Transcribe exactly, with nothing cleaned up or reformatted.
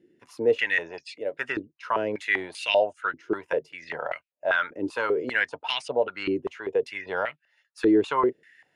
its mission is. It's, you know, Pyth is trying to solve for truth at T zero. Um, and so, you know, it's impossible to be the truth at T zero. So you're so